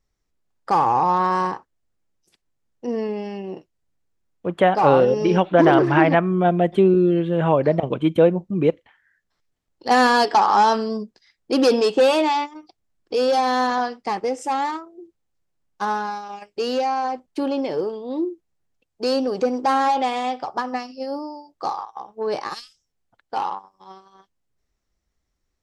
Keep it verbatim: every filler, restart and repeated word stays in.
có ừm, Ôi cha, có ở đi học Đà Nẵng hai năm mà, mà chứ hỏi Đà Nẵng có chi chơi mà không biết. à, có ừm, đi biển Mỹ Khê nè, đi uh, Cảng Tiên Sa, à, đi uh, Chùa Linh Ứng, đi núi Thần Tài nè, có Ban Đà Hưu, có Hội An, có